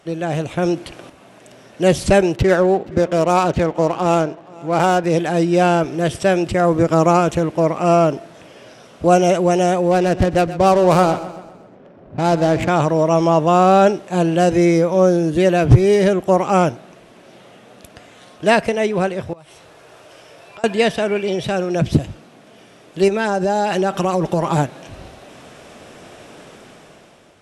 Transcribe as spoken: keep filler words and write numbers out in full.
لله الحمد. نستمتع بقراءة القرآن، وهذه الأيام نستمتع بقراءة القرآن ونتدبرها. هذا شهر رمضان الذي أنزل فيه القرآن. لكن أيها الإخوة، قد يسأل الإنسان نفسه: لماذا نقرأ القرآن؟